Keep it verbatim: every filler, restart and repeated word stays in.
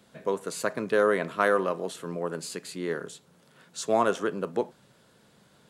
at both the secondary and higher levels for more than six years. Swan has written a book